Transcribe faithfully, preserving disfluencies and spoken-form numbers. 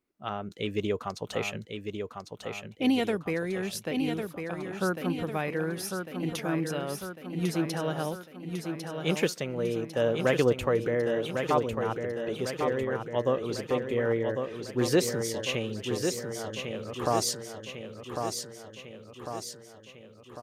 Um, a video consultation, um, a video consultation. Um, any other barriers that any other barriers heard from providers in terms of using telehealth? Using telehealth. Interestingly, the regulatory barriers are probably not the biggest barrier, although it was a big barrier. Resistance to change, resistance to change across, across, across, across.